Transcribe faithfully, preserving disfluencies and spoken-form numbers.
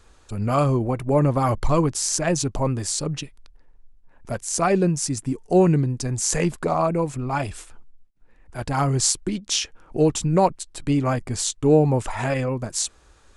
To know what one of our poets says upon this subject, that silence is the ornament and safeguard of life, that our speech ought not to be like a storm of hail that